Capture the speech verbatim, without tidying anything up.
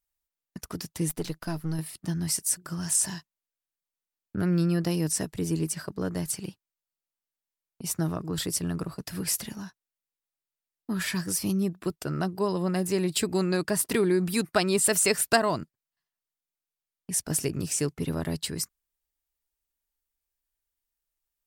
Откуда-то издалека вновь доносятся голоса, но мне не удается определить их обладателей. И снова оглушительный грохот выстрела. В ушах звенит, будто на голову надели чугунную кастрюлю и бьют по ней со всех сторон. Из последних сил переворачиваюсь.